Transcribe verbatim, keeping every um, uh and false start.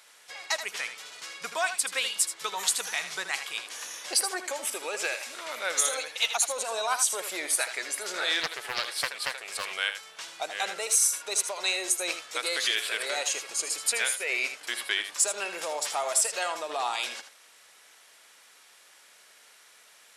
Everything. The bike to beat belongs to Ben Bernanke. It's not very comfortable, is it? No, no, so it, it, I suppose it only lasts for a few seconds, doesn't it? Yeah, you're looking for like seven seconds on there. And, yeah. and this this button here is the, the, gear, the gear shifter, shifter, the air shifter. So it's a two-speed, yeah, two-speed, seven hundred horsepower. Sit there on the line.